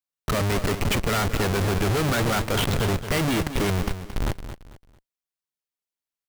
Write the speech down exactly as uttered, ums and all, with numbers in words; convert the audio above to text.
akarnék egy kicsit rákérdezni, hogy az ön meglátása szerint egyébként